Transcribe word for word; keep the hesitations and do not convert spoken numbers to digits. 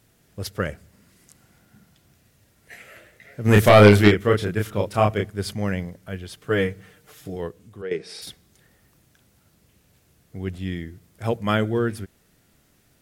Let's pray. Heavenly Father, as we approach a difficult topic this morning, I just pray for grace. Would you help my words?